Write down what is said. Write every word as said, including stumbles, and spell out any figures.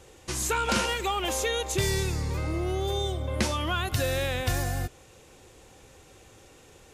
Somebody gonna shoot you.